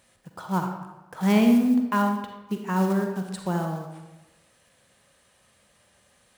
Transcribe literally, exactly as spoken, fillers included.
The clock clanged out the hour of twelve.